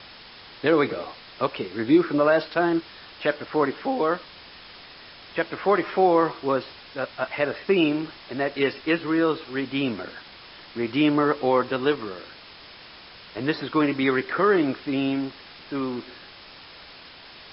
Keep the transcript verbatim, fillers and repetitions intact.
There we go. Okay, review from the last time, chapter forty-four. Chapter forty-four was uh, uh, had a theme, and that is Israel's Redeemer. Redeemer or Deliverer. And this is going to be a recurring theme through